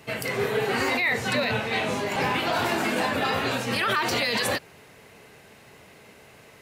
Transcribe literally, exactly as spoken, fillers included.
Here, do it. You don't have to do it, just